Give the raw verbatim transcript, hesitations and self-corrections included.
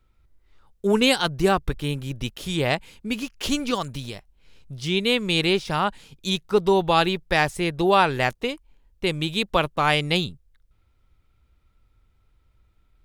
उ'नें अध्यापकें गी दिक्खियै मिगी खिंझ औंदी ऐ जि'नें मेरे शा इक-दो बारी पैसे दुहार लैते ते मिगी परताए नेईं।